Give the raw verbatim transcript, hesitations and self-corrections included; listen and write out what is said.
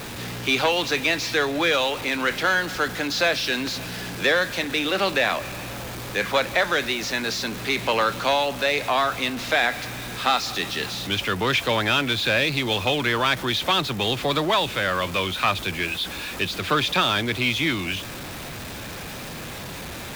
he holds against their will in return for concessions, there can be little doubt that whatever these innocent people are called, they are in fact hostages. Mister Bush going on to say he will hold Iraq responsible for the welfare of those hostages. It's the first time that he's used